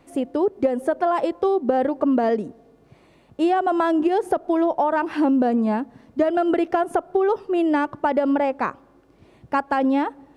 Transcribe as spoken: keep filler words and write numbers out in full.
situ dan setelah itu baru kembali. Ia memanggil sepuluh orang hambanya dan memberikan sepuluh mina kepada mereka. Katanya,